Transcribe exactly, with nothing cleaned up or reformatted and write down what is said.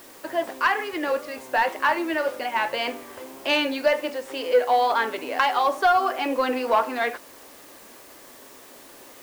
Because I don't even know what to expect. I don't even know what's going to happen. And you guys get to see it all on video. I also am going to be walking the red carpet.